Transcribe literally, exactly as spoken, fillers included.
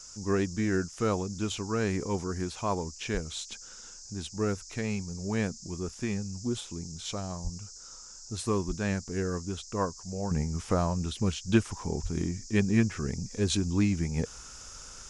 Gray beard fell in disarray over his hollow chest, and his breath came and went with a thin, whistling sound, as though the damp air of this dark morning found as much difficulty in entering as in leaving it.